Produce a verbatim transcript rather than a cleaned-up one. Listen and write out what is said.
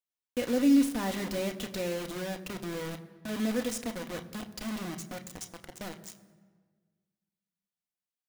Yet living beside her day after day, year after year, I had never discovered what deep tenderness Alexis could possess.